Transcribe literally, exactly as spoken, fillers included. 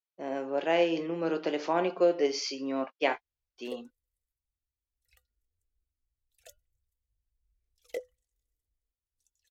Eh, vorrei il numero telefonico del signor Piatti.